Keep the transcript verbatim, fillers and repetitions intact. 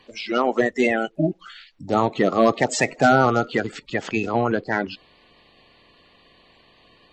juin au vingt et un août. Donc, il y aura quatre secteurs là, qui, qui offriront le camp de